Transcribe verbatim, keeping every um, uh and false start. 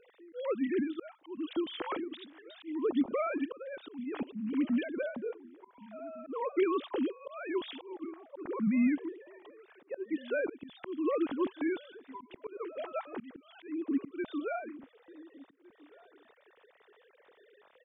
Pode realizar todos os seus sonhos. Sua de palha parece um livro que muito me agrada. Não apenas como pai ou sogro, como amigo. Quero que saiba que estou do lado de vocês, que poderão contar comigo sempre que precisarem.